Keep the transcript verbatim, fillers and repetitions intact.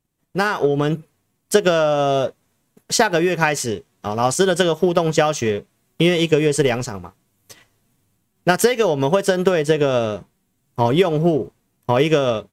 那我们这个下个月开始啊，老师的这个互动教学，因为一个月是两场嘛，那这个我们会针对这个哦用户哦一个